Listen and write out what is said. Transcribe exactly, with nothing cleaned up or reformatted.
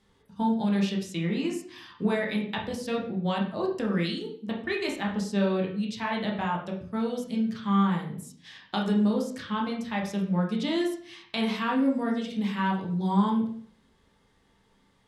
home ownership series, where in episode one oh three, the previous episode, we chatted about the pros and cons of the most common types of mortgages and how your mortgage can have long